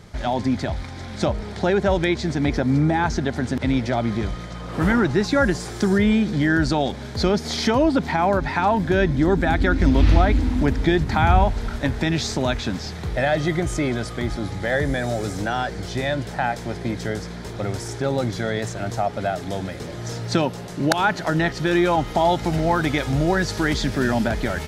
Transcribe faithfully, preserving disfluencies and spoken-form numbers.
all detail. So play with elevations. It makes a massive difference in any job you do. Remember, this yard is three years old. So it shows the power of how good your backyard can look like with good tile and finish selections. And as you can see, the space was very minimal. It was not jam-packed with features, but it was still luxurious, and on top of that, low maintenance. So watch our next video and follow for more to get more inspiration for your own backyard.